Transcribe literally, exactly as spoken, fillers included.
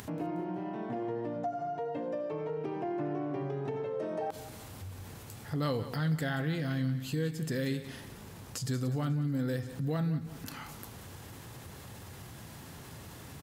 Hello, I'm Gary. I'm here today to do the one minute, one,